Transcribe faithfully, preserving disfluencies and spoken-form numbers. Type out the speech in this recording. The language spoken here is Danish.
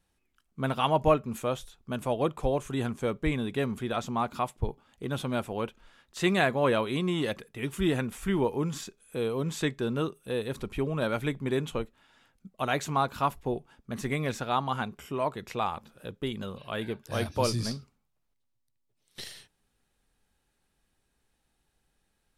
Man rammer bolden først. Man får rødt kort, fordi han fører benet igennem, fordi der er så meget kraft på. Ender så med at få rødt. Tingagergaard, jeg er jo enig i, at det er jo ikke fordi, han flyver unds, øh, undsigtet ned øh, efter Pione, er i hvert fald ikke mit indtryk. Og der er ikke så meget kraft på, men til gengæld så rammer han klokkeklart af benet, og ikke, ja, og ikke bolden, ikke?